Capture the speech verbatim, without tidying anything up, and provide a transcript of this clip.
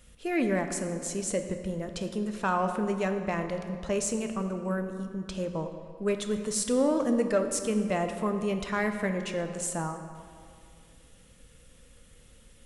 "Here, your Excellency," said Peppino, taking the fowl from the young bandit and placing it on the worm-eaten table, which with the stool and the goatskin bed formed the entire furniture of the cell.